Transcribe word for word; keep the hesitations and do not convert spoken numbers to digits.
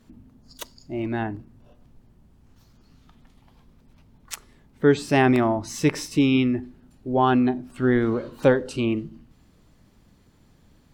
Amen. First Samuel sixteen, one through thirteen.